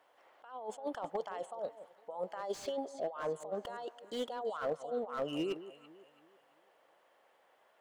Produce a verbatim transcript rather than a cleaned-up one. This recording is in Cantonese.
八號風球好大風，黃大仙環鳳街依家橫風橫雨。